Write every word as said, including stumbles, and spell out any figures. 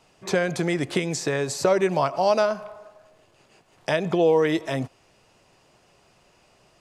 Turned to me, the king says, so did my honor and glory and